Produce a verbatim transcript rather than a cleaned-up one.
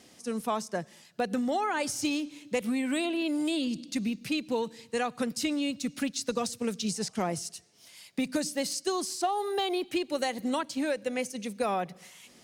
and faster. But the more I see that we really need to be people that are continuing to preach the gospel of Jesus Christ. Because there's still so many people that have not heard the message of God.